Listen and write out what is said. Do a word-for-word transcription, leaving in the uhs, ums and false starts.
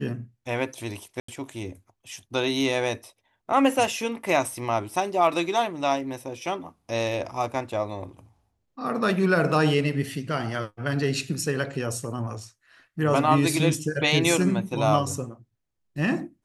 Ki. Evet, frikikleri çok iyi. Şutları iyi, evet. Ama mesela şunu kıyaslayayım abi. Sence Arda Güler mi daha iyi mesela şu an? Ee, Hakan Çalhanoğlu. Arda Güler daha yeni bir fidan ya. Bence hiç kimseyle kıyaslanamaz. Ben Biraz Arda büyüsün, Güler'i beğeniyorum serpilsin mesela ondan abi. sonra. He?